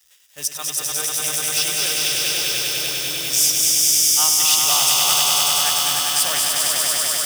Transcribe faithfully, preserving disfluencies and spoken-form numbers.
has come into her camp of sheep years after she last sorry, sorry, sorry, sorry.